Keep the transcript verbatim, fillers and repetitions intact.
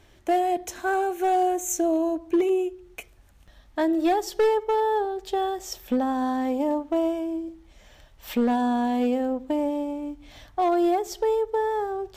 that hover so bleak. And yes, we will just fly away, fly away. Oh yes, we will